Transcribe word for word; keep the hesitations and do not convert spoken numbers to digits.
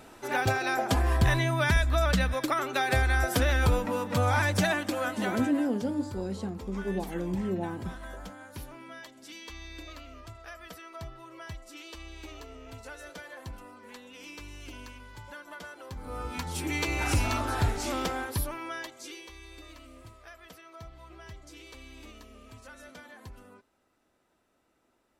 完全没有任何想出去玩的欲望。